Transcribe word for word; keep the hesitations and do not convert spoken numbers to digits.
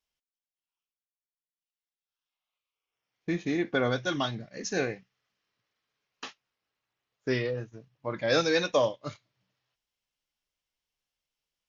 Sí, sí, pero vete el manga. Ese ve. Sí, ese. Porque ahí es donde viene todo.